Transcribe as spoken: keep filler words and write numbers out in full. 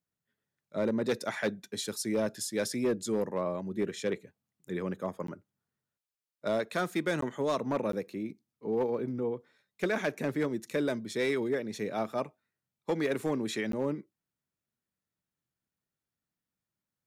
لما جت أحد الشخصيات السياسية تزور مدير الشركة اللي هو نيك أوفرمان. كان في بينهم حوار مرة ذكي، وإنه كل أحد كان فيهم يتكلم بشيء ويعني شيء آخر، هم يعرفون وش يعنون